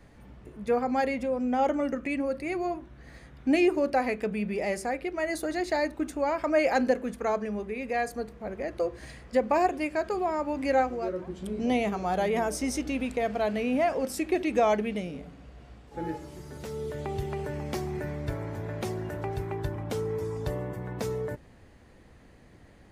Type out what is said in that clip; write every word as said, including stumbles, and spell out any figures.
जो हमारी जो नॉर्मल रूटीन होती है वो नहीं होता है कभी भी ऐसा कि मैंने सोचा शायद कुछ हुआ, हमें अंदर कुछ प्रॉब्लम हो गई, गैस में फट गए। तो जब बाहर देखा तो वहाँ वो गिरा हुआ था। नहीं, नहीं हमारा यहाँ सीसीटीवी कैमरा नहीं है और सिक्योरिटी गार्ड भी नहीं है।